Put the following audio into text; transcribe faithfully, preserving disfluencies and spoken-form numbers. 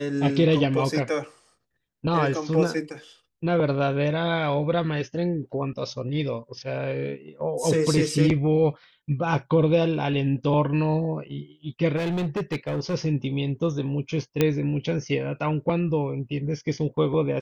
el Akira Yamaoka. compositor, No, el es una, compositor. una verdadera obra maestra en cuanto a sonido, o sea, eh, o- Sí, sí, sí. opresivo, va acorde al, al entorno y, y que realmente te causa sentimientos de mucho estrés, de mucha ansiedad, aun cuando entiendes que es un juego de